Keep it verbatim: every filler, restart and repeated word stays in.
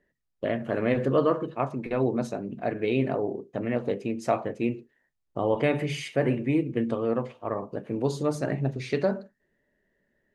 فاهم؟ فلما هي بتبقى درجة حرارة الجو مثلا أربعين أو ثمانية وثلاثين تسعة وثلاثين، فهو كان مفيش فرق كبير بين تغيرات الحرارة. لكن بص مثلا إحنا في الشتاء